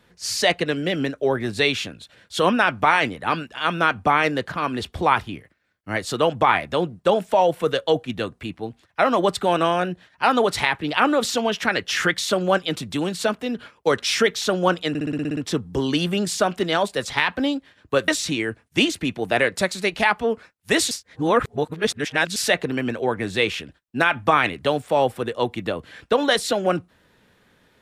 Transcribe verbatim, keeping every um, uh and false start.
Second Amendment organizations. So I'm not buying it. I'm I'm not buying the communist plot here. All right, so don't buy it. Don't don't fall for the okie doke, people. I don't know what's going on. I don't know what's happening. I don't know if someone's trying to trick someone into doing something or trick someone into believing something else that's happening. But this here, these people that are at Texas State Capitol, this is not a Second Amendment organization. Not buying it. Don't fall for the okie doke. Don't let someone